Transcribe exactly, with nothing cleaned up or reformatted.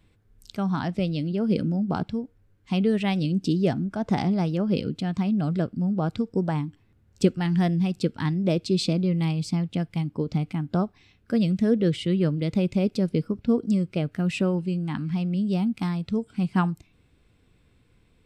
Câu hỏi về những dấu hiệu muốn bỏ thuốc. Hãy đưa ra những chỉ dẫn có thể là dấu hiệu cho thấy nỗ lực muốn bỏ thuốc của bạn. Chụp màn hình hay chụp ảnh để chia sẻ điều này sao cho càng cụ thể càng tốt. Có những thứ được sử dụng để thay thế cho việc hút thuốc như kẹo cao su, viên ngậm hay miếng dán cai thuốc hay không.